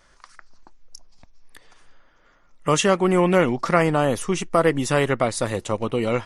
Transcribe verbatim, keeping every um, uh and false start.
러시아군이 오늘 우크라이나에 수십 발의 미사일을 발사해 적어도